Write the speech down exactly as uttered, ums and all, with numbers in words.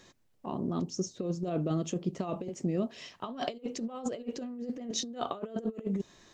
Anlamsız sözler bana çok hitap etmiyor. Ama elektro bazı elektronik müziklerin içinde arada böyle